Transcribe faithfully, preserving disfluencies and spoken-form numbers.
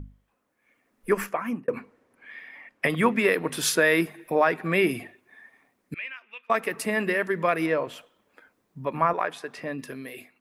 You'll find him. And you'll be able to say, like me, it may not look like a ten to everybody else, but my life's a ten to me.